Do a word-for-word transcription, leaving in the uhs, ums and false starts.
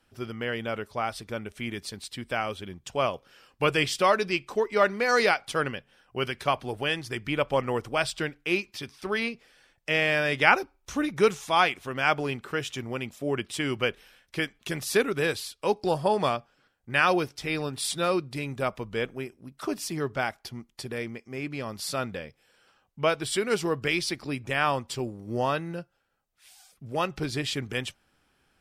to the Mary Nutter Classic undefeated since two thousand twelve. But they started the Courtyard Marriott tournament with a couple of wins. They beat up on Northwestern eight to three, and they got a pretty good fight from Abilene Christian, winning four to two. But con- consider this, Oklahoma, now with Taylon Snow dinged up a bit, we, we could see her back to, today, maybe on Sunday. But the Sooners were basically down to one, one position bench.